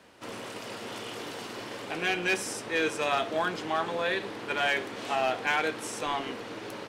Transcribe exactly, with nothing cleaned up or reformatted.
And then this is uh, orange marmalade that I've uh, added some